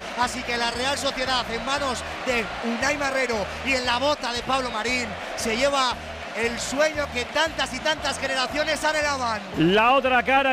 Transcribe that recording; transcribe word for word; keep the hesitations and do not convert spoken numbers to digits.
Así que la Real Sociedad, en manos de Unai Marrero y en la bota de Pablo Marín, se lleva el sueño que tantas y tantas generaciones anhelaban. La otra cara.